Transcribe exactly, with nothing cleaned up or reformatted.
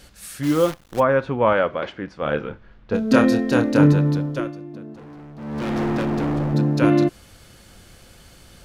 für Wire-to-Wire beispielsweise.